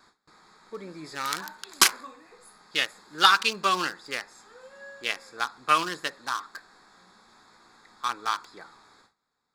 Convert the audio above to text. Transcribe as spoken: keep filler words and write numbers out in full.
Putting these on. Locking boners? Yes, locking boners, yes. Yes, lo boners that lock. Unlock, y'all.